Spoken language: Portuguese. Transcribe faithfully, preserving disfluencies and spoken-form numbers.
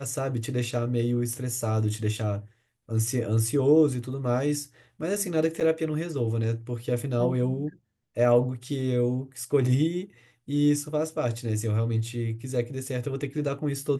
sabe, te deixar meio estressado, te deixar ansi ansioso e tudo mais. Mas assim, nada que terapia não resolva, né? Porque afinal eu é algo que eu escolhi e isso faz parte, né? Se eu realmente quiser que dê certo, eu vou ter que lidar com isso todos